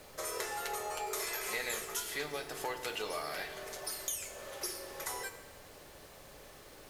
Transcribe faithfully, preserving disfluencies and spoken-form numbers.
And it feels like the fourth of July.